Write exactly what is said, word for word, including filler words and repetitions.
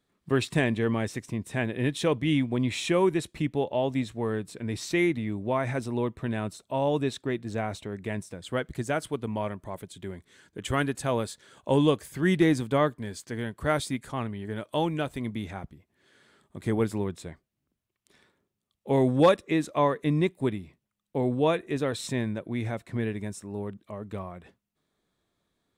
Verse ten, Jeremiah sixteen ten, and it shall be when you show this people all these words and they say to you, why has the Lord pronounced all this great disaster against us, right? Because that's what the modern prophets are doing. They're trying to tell us, oh, look, three days of darkness. They're going to crash the economy. You're going to own nothing and be happy. Okay, what does the Lord say? Or what is our iniquity? Or what is our sin that we have committed against the Lord our God?